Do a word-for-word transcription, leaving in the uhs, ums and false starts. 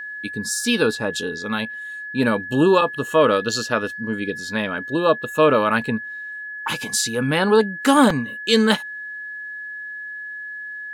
you can see those hedges. And I, you know, blew up the photo. This is how this movie gets its name. I blew up the photo, and I can, I can see a man with a gun in the